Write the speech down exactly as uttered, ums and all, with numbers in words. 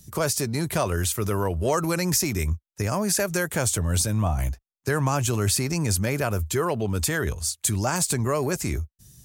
Requested new colors for their award-winning seating, they always have their customers in mind. Their modular seating is made out of durable materials to last and grow with you.